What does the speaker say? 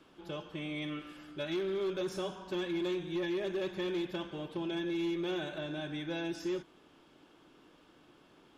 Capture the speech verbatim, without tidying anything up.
المتقين لئن بسطت إلي يدك لتقتلني ما أنا بباسط